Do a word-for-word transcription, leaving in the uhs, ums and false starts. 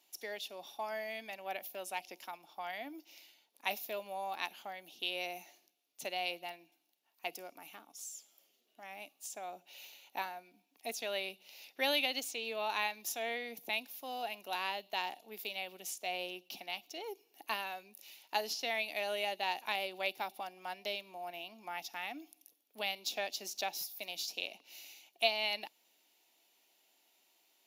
spiritual home and what it feels like to come home, I feel more at home here today than I do at my house, right? So um, it's really, really good to see you all. I'm so thankful and glad that we've been able to stay connected. Um, I was sharing earlier that I wake up on Monday morning, my time, when church has just finished here. And